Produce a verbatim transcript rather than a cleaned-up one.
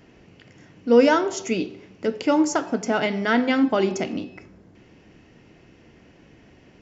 Loyang Street The Keong Saik Hotel and Nanyang Polytechnic